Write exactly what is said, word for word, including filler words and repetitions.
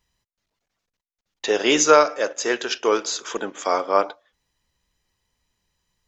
Theresa erzählte stolz von dem Fahrrad.